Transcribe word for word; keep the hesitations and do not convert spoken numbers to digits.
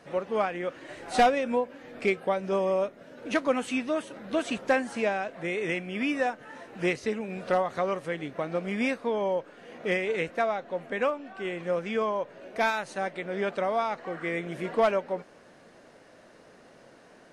Portuario, sabemos que cuando yo conocí dos, dos instancias de, de mi vida de ser un trabajador feliz, cuando mi viejo eh, estaba con Perón, que nos dio casa, que nos dio trabajo, que dignificó a los compañeros.